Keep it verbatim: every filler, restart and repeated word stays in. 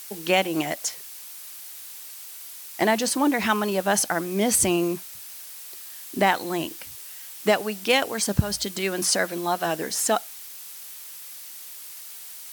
getting it. And I just wonder how many of us are missing that link, that we get we're supposed to do and serve and love others. So